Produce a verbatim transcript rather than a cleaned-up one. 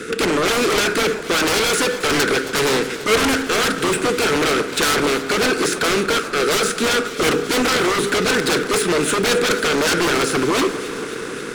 तो मांग लाकर पानेला से ताल्लुक रखते हैं और उन्हें आठ दोस्तों के हमरा चार माह कबल इस काम का आगाज किया और पंद्रह रोज कबल जब इस मंसूबे पर कामयाबी हासिल हुई